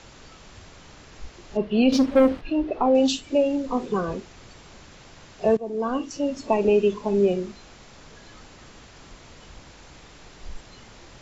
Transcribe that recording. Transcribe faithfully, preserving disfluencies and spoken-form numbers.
A beautiful pink-orange flame of light, overlighted by Lady Kuan Yin.